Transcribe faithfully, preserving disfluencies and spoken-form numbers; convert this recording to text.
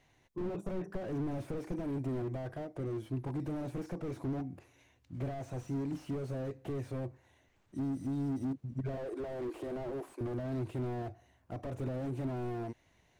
Más fresca, es más fresca, también tiene albahaca, pero es un poquito más fresca, pero es como grasa así deliciosa de queso y, y, y la, la berenjena, uff, no la berenjena, aparte la berenjena